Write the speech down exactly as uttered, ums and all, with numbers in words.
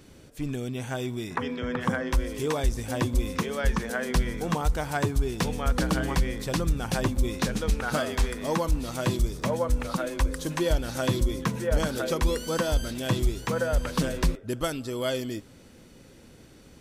Finoni highway, Finoni highway, Hewa is the highway, Hewa is the highway, Umaka highway, Umaka highway, Shalom na highway, Shalom na highway, Owam na highway, Owam na highway, Chubia na highway, Man, Chobo, what up, and highway, what up, and highway, the banjo, why me?